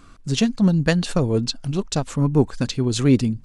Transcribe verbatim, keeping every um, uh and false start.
The gentleman bent forward and looked up from a book that he was reading.